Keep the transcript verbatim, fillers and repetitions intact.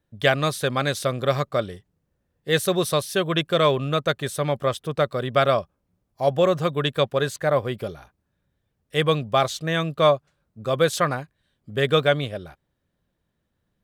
ଜ୍ଞାନ ସେମାନେ ସଂଗ୍ରହ କଲେ, ଏସବୁ ଶସ୍ୟଗୁଡ଼ିକର ଉନ୍ନତ କିସମ ପ୍ରସ୍ତୁତ କରିବାର ଅବରୋଧଗୁଡ଼ିକ ପରିଷ୍କାର ହୋଇଗଲା, ଏବଂ ବାର୍ଷ୍ଣେୟଙ୍କ ଗବେଷଣା ବେଗଗାମୀ ହେଲା ।